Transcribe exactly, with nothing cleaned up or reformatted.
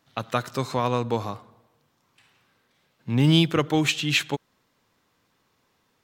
a takto chválil Boha. Nyní propouštíš